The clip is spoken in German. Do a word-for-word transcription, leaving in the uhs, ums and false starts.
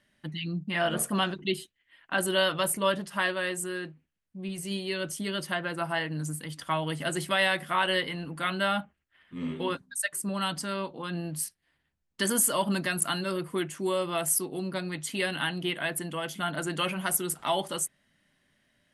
Ding. Ja, das Ja. kann man wirklich, also da, was Leute teilweise, wie sie ihre Tiere teilweise halten, das ist echt traurig. Also ich war ja gerade in Uganda und Mhm. sechs Monate und das ist auch eine ganz andere Kultur, was so Umgang mit Tieren angeht, als in Deutschland. Also in Deutschland hast du das auch, dass